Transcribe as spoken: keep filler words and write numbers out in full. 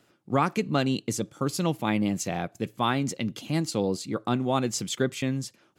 Rocket Money is a personal finance app that finds and cancels your unwanted subscriptions,